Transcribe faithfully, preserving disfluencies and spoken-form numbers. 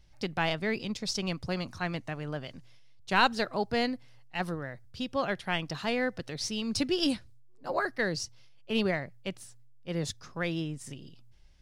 by a very interesting employment climate that we live in. Jobs are open everywhere. People are trying to hire, but there seem to be no workers anywhere. It's, it is crazy.